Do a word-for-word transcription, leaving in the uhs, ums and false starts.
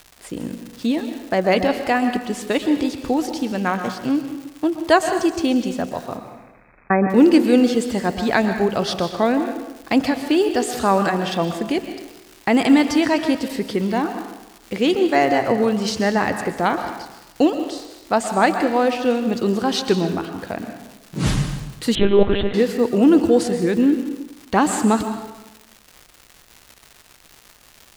ziehen. Hier bei Weltaufgang gibt es wöchentlich positive Nachrichten und das sind die Themen dieser Woche. Ein ungewöhnliches Therapieangebot aus Stockholm, ein Café, das Frauen eine Chance gibt, eine M R T-Rakete für Kinder, Regenwälder erholen sich schneller als gedacht und was Waldgeräusche mit unserer Stimmung machen können. Psychologische Hilfe ohne große Hürden, das macht